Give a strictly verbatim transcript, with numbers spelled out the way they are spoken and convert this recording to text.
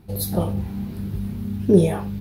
Let's go. Yeah.